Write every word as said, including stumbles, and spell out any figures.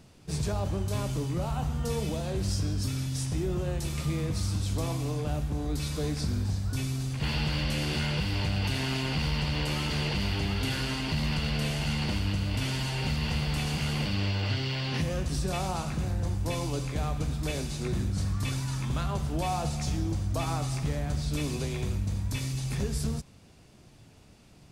Dropping out the rotten oasis, stealing kisses from the leprous faces. Heads are hanging from the garbage man trees, mouthwash, jukebox, gasoline, pistols.